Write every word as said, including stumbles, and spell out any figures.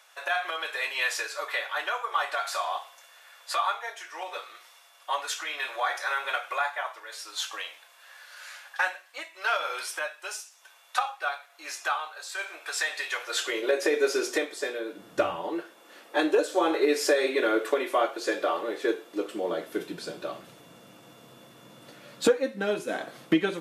At that moment, the N E A says, okay, I know where my ducks are, so I'm going to draw them on the screen in white, and I'm going to black out the rest of the screen. And it knows that this top duck is down a certain percentage of the screen. Let's say this is ten percent down, and this one is, say, you know, twenty-five percent down. Actually, it looks more like fifty percent down. So it knows that, because